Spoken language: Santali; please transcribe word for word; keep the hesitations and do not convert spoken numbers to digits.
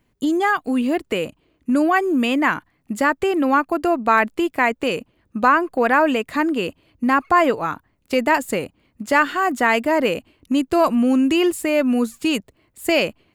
ᱤᱧᱟᱹᱜ ᱩᱭᱦᱟᱹᱨ ᱛᱮ ᱱᱚᱣᱟᱧ ᱢᱮᱱᱟ ᱡᱟᱛᱮ ᱱᱚᱣᱟ ᱠᱚᱫᱚ ᱵᱟᱹᱲᱛᱤ ᱠᱟᱭᱛᱮ ᱵᱟᱝ ᱠᱚᱨᱟᱣ ᱞᱮᱠᱷᱟᱱ ᱜᱮ ᱱᱟᱯᱟᱭᱚᱜᱼᱟ ᱪᱮᱫᱟᱜ ᱥᱮ ᱡᱟᱦᱟᱸ ᱡᱟᱭᱜᱟ ᱨᱮ ᱱᱤᱛᱚᱜ ᱢᱩᱱᱫᱤᱞ ᱥᱮ ᱢᱚᱥᱡᱤᱫ ᱥᱮ